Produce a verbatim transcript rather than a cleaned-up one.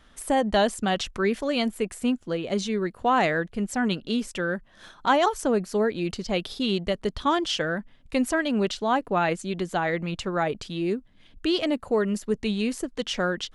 said thus much briefly and succinctly as you required concerning Easter, I also exhort you to take heed that the tonsure, concerning which likewise you desired me to write to you, be in accordance with the use of the church